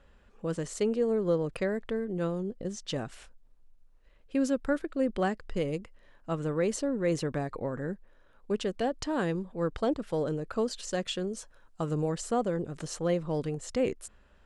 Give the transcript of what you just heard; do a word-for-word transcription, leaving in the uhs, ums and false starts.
was a singular little character known as Jeff. He was a perfectly black pig of the racer razorback order, which at that time were plentiful in the coast sections of the more southern of the slaveholding states.